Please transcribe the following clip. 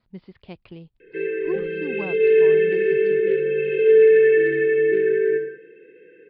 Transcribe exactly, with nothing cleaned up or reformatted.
Missus Keckley, who he worked for in the city.